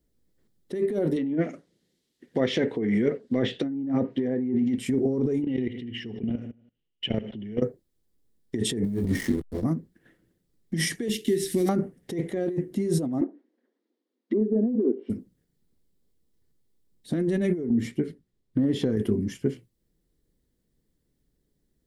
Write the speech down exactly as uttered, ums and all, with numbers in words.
Tekrar deniyor. Başa koyuyor. Baştan yine atlıyor, her yeri geçiyor. Orada yine elektrik şokuna çarpılıyor. Geçemiyor, düşüyor falan. üç beş kez falan tekrar ettiği zaman bir de ne görsün? Sence ne görmüştür? Neye şahit olmuştur?